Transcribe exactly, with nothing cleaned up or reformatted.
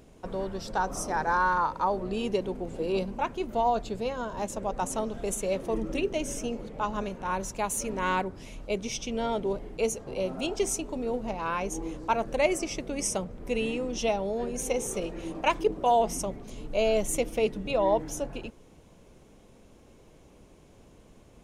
do Estado do Ceará, ao líder do governo, para que vote, venha essa votação do P C E. Foram trinta e cinco parlamentares que assinaram, é, destinando é, vinte e cinco mil reais para três instituições, CRIO, GEON e C C, para que possam é, ser feito biópsia